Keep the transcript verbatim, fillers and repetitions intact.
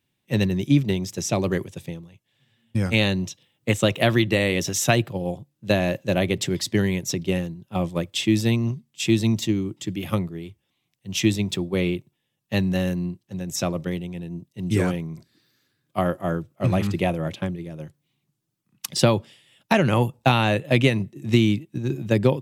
and then in the evenings to celebrate with the family. Yeah. And it's like every day is a cycle that that I get to experience again of like choosing choosing to to be hungry and choosing to wait and then and then celebrating and in, enjoying yeah. our our, our mm-hmm. life together, our time together. So I don't know. Uh, again, the, the the goal